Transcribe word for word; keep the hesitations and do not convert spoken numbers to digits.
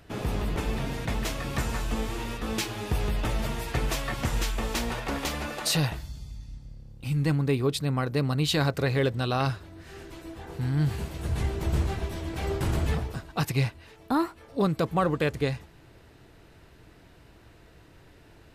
ಛೇ, ಹಿಂದೆ ಮುಂದೆ ಯೋಚನೆ ಮಾಡದೆ ಮನೀಷಾ ಹತ್ರ ಹೇಳಿದ್ನಲ್ಲ. ಹ್ಮ್ ಅದಕ್ಕೆ ಒಂದ್ ತಪ್ಪು ಮಾಡ್ಬಿಟ್ಟೆ. ಅದಕ್ಕೆ